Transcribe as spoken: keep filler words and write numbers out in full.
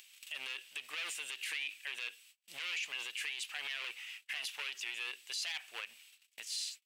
and the, the growth of the tree, or the nourishment of the tree, is primarily transported through the, the sapwood. It's